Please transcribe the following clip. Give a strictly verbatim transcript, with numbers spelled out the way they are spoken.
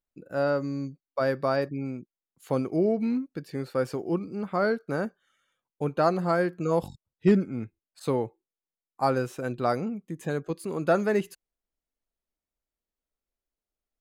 ähm, bei beiden von oben beziehungsweise unten halt, ne? Und dann halt noch hinten so alles entlang, die Zähne putzen. Und dann, wenn ich